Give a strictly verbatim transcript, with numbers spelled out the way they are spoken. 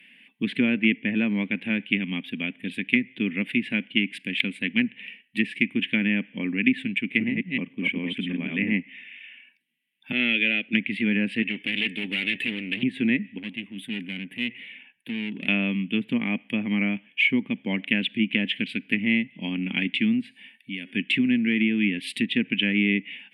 उसके बाद ये पहला मौका था कि हम आपसे बात कर सकें, तो रफ़ी साहब की एक स्पेशल सेगमेंट जिसके कुछ गाने आप ऑलरेडी सुन चुके हैं और कुछ और सुनने वाले हैं। हाँ, अगर आपने किसी वजह से जो पहले दो गाने थे वो नहीं सुने, बहुत ही खूबसूरत गाने थे, तो दोस्तों आप हमारा शो का पॉडकास्ट भी कैच कर सकते हैं ऑन आईट्यून्स या फिर ट्यून इन रेडियो या स्टिचर पर जाइए,